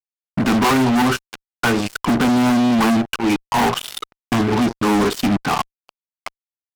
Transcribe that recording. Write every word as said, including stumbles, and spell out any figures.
The boy watched as his companion went to his house and with no Rosita.